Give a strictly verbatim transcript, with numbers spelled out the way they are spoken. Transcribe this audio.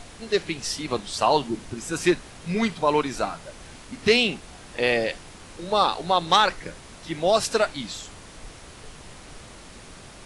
defensiva do Salzburg precisa ser muito valorizada. E tem é, uma, uma marca que mostra isso.